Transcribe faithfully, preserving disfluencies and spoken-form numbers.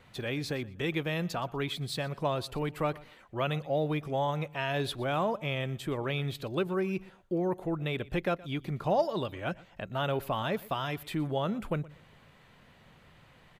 Today's a big event, Operation Santa Claus Toy Truck, running all week long as well. And to arrange delivery or coordinate a pickup, you can call Olivia at nine oh five, five two one, two oh